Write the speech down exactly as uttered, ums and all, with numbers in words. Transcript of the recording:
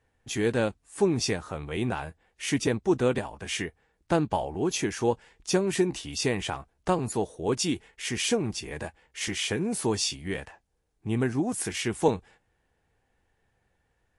觉得奉献很为难，是件不得了的事，但保罗却说，将身体献上，当作活祭，是圣洁的，是神所喜悦的。你们如此侍奉，